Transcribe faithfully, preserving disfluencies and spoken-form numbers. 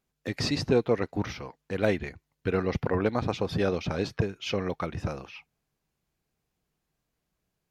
Existe otro recurso, el aire, pero los problemas asociados a este son localizados.